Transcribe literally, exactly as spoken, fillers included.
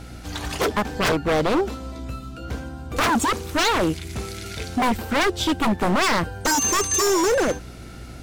Apply breading. And deep fry. My fried chicken kama in fifteen minutes.